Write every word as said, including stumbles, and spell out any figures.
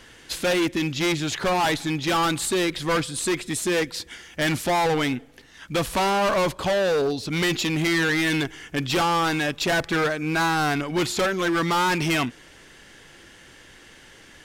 faith in Jesus Christ in John six, verses sixty-six and following. The fire of coals mentioned here in John chapter nine would certainly remind him